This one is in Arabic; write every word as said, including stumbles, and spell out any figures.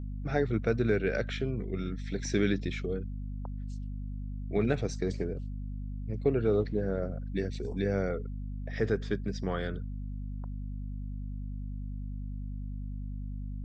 أهم حاجة في البادل الرياكشن والفلكسبيليتي شوية، والنفس كده كده. يعني كل الرياضات ليها ليها ليها حتت فتنس معينة.